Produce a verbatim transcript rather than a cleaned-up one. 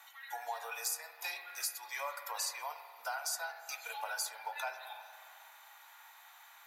Como adolescente estudió actuación, danza y preparación vocal.